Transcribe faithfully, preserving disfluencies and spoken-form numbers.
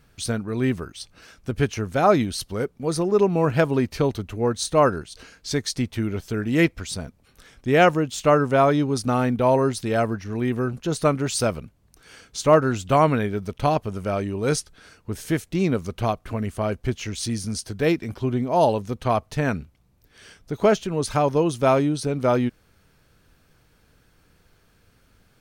percent relievers. The pitcher value split was a little more heavily tilted towards starters, sixty-two to thirty-eight percent. The average starter value was nine dollars, the average reliever just under seven dollars. Starters dominated the top of the value list, with fifteen of the top twenty-five pitcher seasons to date, including all of the top ten. The question was how those values and value